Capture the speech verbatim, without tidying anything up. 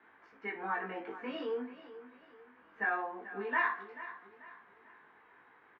She didn't want to make a scene, so we left.